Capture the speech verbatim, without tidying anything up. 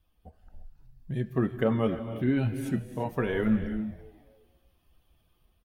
Vi plukka multu, suppa og flehund.